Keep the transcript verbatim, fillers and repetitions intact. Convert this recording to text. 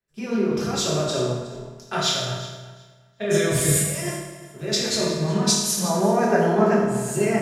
כאילו אותך שבת שלום. אשכרה. איזה יופי. ויש לי עכשיו ממש צמרמורת, אני אומר לכם, זה